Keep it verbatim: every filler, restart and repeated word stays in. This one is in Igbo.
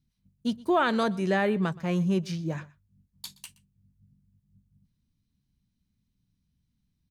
iko anọ dị larịị maka ihe ji ya.